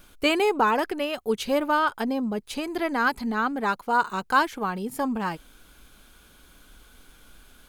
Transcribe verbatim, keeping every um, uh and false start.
તેને બાળકને ઉછેરવા અને મચ્છેન્દ્રનાથ નામ રાખવા આકાશવાણી સંભળાઈ.